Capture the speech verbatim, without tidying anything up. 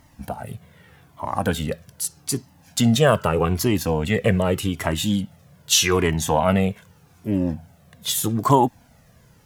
台，吼啊，就是这真正台湾制作这 M I T 开始小连续安尼有思考